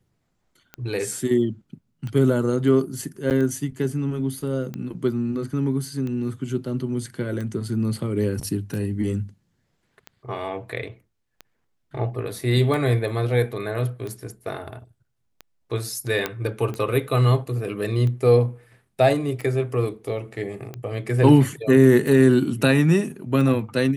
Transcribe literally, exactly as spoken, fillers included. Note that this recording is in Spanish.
Bless. Sí, pero la verdad yo sí, eh, sí casi no me gusta, no, pues no es que no me guste, sino no escucho tanto música de él, entonces no sabría decirte ahí bien. Ah, ok. No, pero sí, bueno, y demás reggaetoneros, pues está, pues de, de Puerto Rico, ¿no? Pues el Benito, Tiny, que es el productor, que para mí que es el Uf, genio. eh, el Tiny, bueno, Tiny